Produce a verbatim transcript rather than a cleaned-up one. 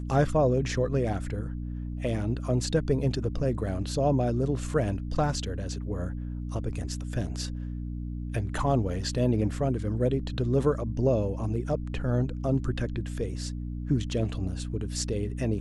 I followed shortly after, and, on stepping into the playground, saw my little friend plastered, as it were, up against the fence, and Conway standing in front of him ready to deliver a blow on the upturned, unprotected face, whose gentleness would have stayed any